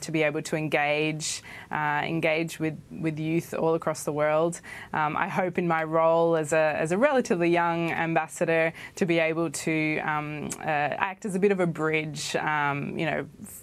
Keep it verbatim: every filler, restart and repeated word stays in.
to be able to engage, uh, engage with, with youth all across the world. Um, I hope in my role as a, as a relatively young ambassador to be able to um, uh, act as a bit of a bridge, um, you know,